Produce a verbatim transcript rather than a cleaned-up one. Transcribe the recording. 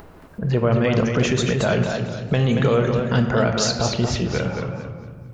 They were made of precious metals, mainly gold and perhaps partly silver.